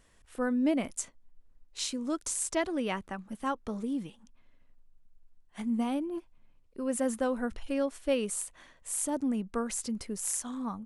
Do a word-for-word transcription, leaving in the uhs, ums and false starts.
For a minute, she looked steadily at them without believing. And then it was as though her pale face suddenly burst into song.